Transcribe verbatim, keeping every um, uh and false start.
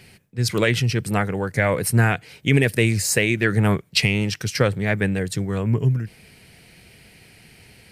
this relationship is not going to work out. It's not, even if they say they're going to change, because trust me, I've been there too, where I'm, I'm going to